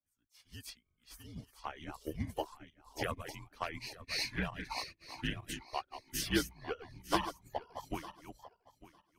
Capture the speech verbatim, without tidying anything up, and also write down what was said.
齐秦四台红发，将近开始十来场，并举办千人大法会。